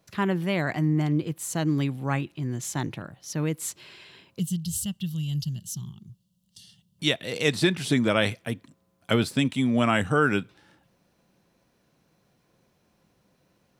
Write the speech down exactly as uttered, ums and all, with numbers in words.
kind of there, and then it's suddenly right in the center. So it's it's a deceptively intimate song. Yeah, it's interesting that I I, I was thinking when I heard it,